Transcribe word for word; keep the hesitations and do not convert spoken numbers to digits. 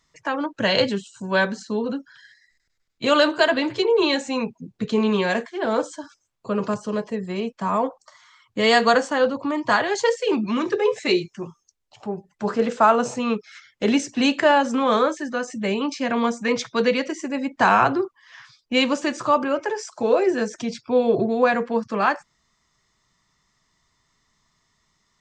estava no prédio, tipo, é absurdo. E eu lembro que eu era bem pequenininha, assim, pequenininha, eu era criança, quando passou na T V e tal. E aí agora saiu o documentário, eu achei, assim, muito bem feito. Tipo, porque ele fala, assim, ele explica as nuances do acidente, era um acidente que poderia ter sido evitado, e aí você descobre outras coisas que, tipo, o aeroporto lá